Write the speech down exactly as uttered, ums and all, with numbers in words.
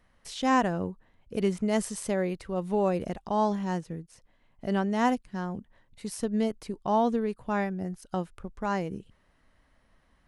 shadow, it is necessary to avoid at all hazards, and on that account to submit to all the requirements of propriety.